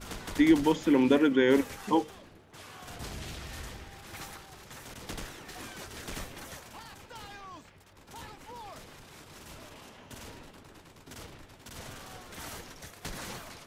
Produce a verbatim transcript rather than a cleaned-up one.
تيجي تبص لمدرب زي يورجن كلوب